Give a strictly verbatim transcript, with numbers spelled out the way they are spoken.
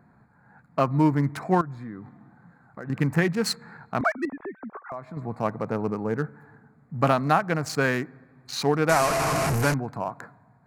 of moving towards you. Are you contagious? I might need to take some precautions. We'll talk about that a little bit later. But I'm not going to say, sort it out, then we'll talk.